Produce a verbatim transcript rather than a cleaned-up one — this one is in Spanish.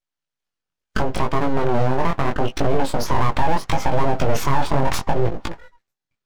Contrataron mano de obra para construir los observatorios que serían utilizados en el experimento.